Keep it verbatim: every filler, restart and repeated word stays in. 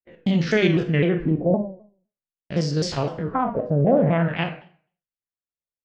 and trade with native people, as this helped their profit. On the other hand,